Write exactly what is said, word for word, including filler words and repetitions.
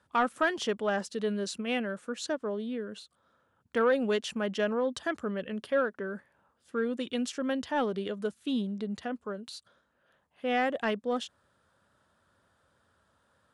Our friendship lasted in this manner for several years, during which my general temperament and character, through the instrumentality of the fiend intemperance, had, I blush